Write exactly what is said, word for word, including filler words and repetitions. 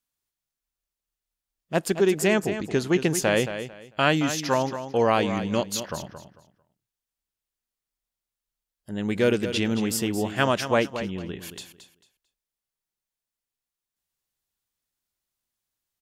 That's a good example because we can say, are you strong or are you not strong? And then we go to the gym and we see, well, how much weight can you lift?